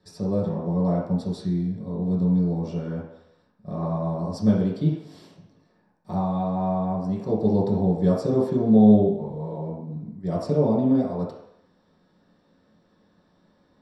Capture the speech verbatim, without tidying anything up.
Seller, alebo veľa Japoncov si uvedomilo, že uh, sme Briti a vzniklo podľa toho viacero filmov, uh, viacero anime, ale